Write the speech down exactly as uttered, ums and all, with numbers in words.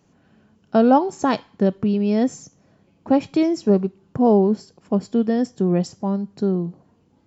alongside the premiers questions will be posed for students to respond to